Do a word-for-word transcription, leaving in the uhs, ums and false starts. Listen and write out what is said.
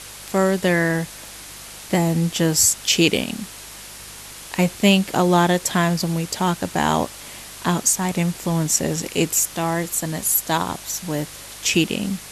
further than just cheating. I think a lot of times when we talk about outside influences, it starts and it stops with cheating.